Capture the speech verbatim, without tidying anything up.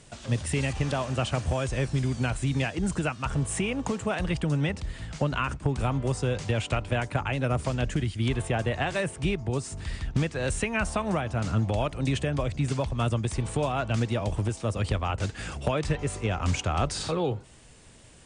Mit Xenia Kinter und Sascha Preuß, elf Minuten nach sieben. Ja, insgesamt machen zehn Kultureinrichtungen mit und acht Programmbusse der Stadtwerke. Einer davon natürlich wie jedes Jahr der R S G-Bus mit Singer-Songwritern an Bord. Und die stellen wir euch diese Woche mal so ein bisschen vor, damit ihr auch wisst, was euch erwartet. Heute ist er am Start. Hallo.